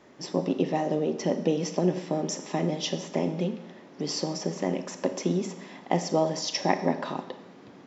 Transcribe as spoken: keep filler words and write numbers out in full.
This will be evaluated based on the firm's financial standing, resources and expertise, as well as track record.